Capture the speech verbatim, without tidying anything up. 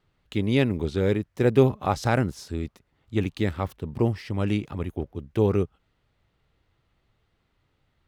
کینیین گُزٲرۍ ترٛےٚ دۄہ آثارَن سۭتۍ ییٚلہِ کینٛہہ ہفتہٕ برٛونٛہہ شُمٲلی امریکہُک دورٕ